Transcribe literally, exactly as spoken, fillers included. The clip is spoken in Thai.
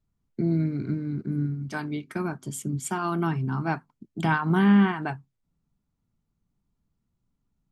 อืมอืมอืมจอห์นวิกก็แบบจะซึมเศร้าหน่อยเนาะแบบดราม่าแบบ